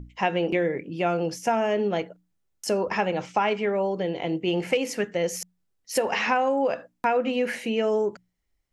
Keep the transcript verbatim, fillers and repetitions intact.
having your young son, like, so having a five-year-old and, and being faced with this. So how how do you feel